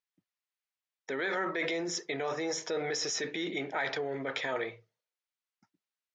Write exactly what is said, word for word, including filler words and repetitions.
The river begins in northeastern Mississippi in Itawamba County.